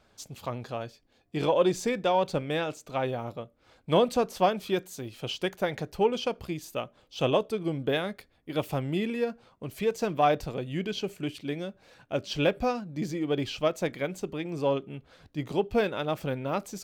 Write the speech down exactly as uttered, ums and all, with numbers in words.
Frankreich. Ihre Odyssee dauerte mehr als drei Jahre. neunzehnhundertzweiundvierzig versteckte ein katholischer Priester, Charlotte de Gumberg, ihre Familie und vierzehn weitere jüdische Flüchtlinge als Schlepper, die sie über die Schweizer Grenze bringen sollten, die Gruppe in einer von den Nazis